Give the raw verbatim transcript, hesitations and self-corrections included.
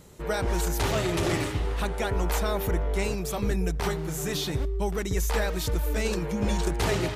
Rappers is playing with it. I got no time for the games, I'm in a great position. Already established the fame, you need to pay it.